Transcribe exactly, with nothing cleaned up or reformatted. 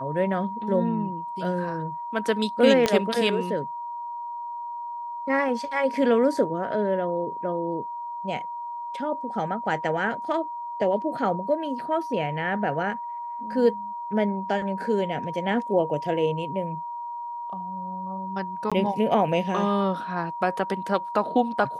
าด้วยเนาะอืมลมเออจริงค่ะมันจะมีกก็ลิ่นเคเลยเราก็เลย็มรู้สึก ใช่ใช่คือเรารู้สึกว่าเออเราเราเนี่ยชอบภูเขามากกว่าแต่ว่าข้อแต่ว่าภูเขามันก็มีข้อเสียนะแบบว่าๆอืคือมมันตอนกลางคืนอ่ะมันจะน่ากลัวกว่าทะเลนิดนึงอ๋อมันก็มองนึกนึกออกไหมเออคะ ค่ะมันจะเป็นตะตะคุ่มตะคุ